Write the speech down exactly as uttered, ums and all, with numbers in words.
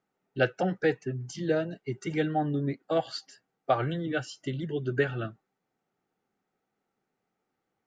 La tempête Dylan est également nommée Horst par l'université libre de Berlin.